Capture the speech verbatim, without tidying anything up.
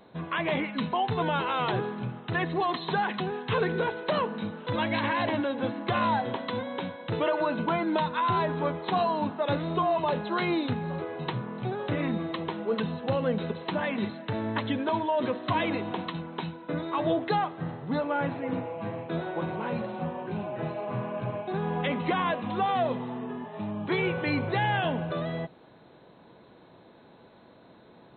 I got hit in both of my eyes. They swelled shut. I looked messed up, like I had in a disguise. But it was when my eyes were closed that I saw my dreams. Then, when the swelling subsided, I could no longer fight it. I woke up, realizing what life means. And God's love beat me down.